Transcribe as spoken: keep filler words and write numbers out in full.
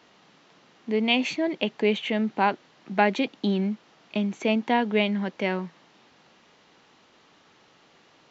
the National Equestrian Park Budget Inn and Santa Grand Hotel